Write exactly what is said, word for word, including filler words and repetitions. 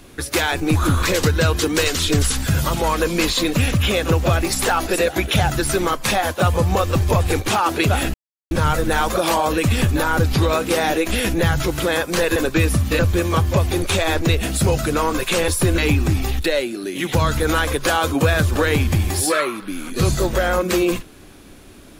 Guide me through parallel dimensions. I'm on a mission, can't nobody stop it. Every cat that's in my path, I'm a motherfucking pop it. Not an alcoholic, not a drug addict. Natural plant medicine up in my fucking cabinet. Smoking on the Canston daily, daily. You barking like a dog who has rabies. rabies. Look around me,